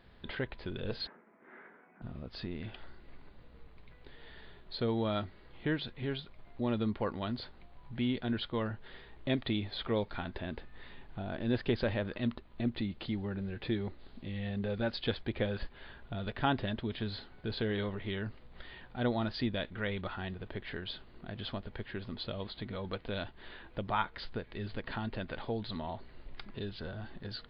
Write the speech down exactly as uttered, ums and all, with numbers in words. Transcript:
the trick to this. Uh, let's see. So uh, here's here's one of the important ones. B underscore empty scroll content. Uh, in this case, I have the empt empty keyword in there too, and uh, that's just because uh, the content, which is this area over here, I don't want to see that gray behind the pictures. I just want the pictures themselves to go, but the the box that is the content that holds them all is uh, is